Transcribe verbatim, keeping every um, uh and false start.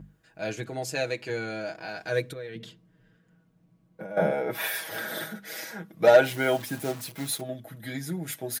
Euh, je vais commencer avec, euh, avec toi, Eric. Euh... bah, je vais empiéter un petit peu sur mon coup de grisou. Je pense